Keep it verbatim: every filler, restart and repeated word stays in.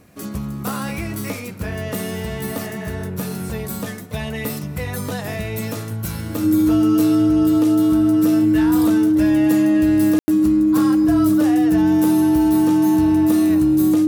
Buying deep end, it seems to vanish in the haze. But now and then, I know that I